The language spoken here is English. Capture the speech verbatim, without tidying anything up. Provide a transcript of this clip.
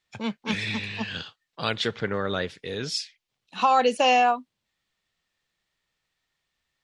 Entrepreneur life is hard as hell.